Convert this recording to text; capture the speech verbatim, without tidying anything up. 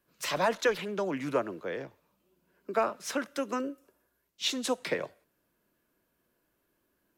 자발적 행동을 유도하는 거예요. 그러니까 설득은 신속해요.